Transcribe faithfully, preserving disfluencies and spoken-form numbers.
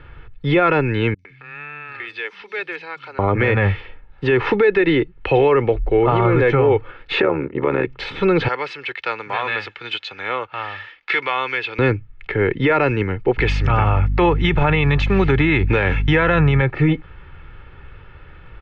이하라님 그 이제 후배들 생각하는 마음에 네네. 이제 후배들이 버거를 먹고 아, 힘을 그쵸. 내고 시험 이번에 수능 잘 봤으면 좋겠다는 마음에서 네네. 보내줬잖아요. 아. 그 마음에 저는 그 이하라님을 뽑겠습니다. 아, 또 이 반에 있는 친구들이 네. 이하라님의 그